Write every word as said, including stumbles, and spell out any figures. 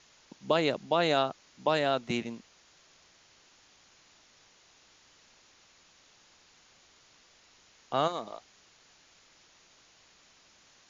Baya baya baya derin. Aa,